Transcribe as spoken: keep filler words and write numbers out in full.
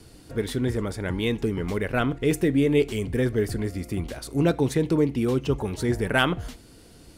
versiones de almacenamiento y memoria RAM, este viene en tres versiones distintas, una con ciento veintiocho con seis de RAM,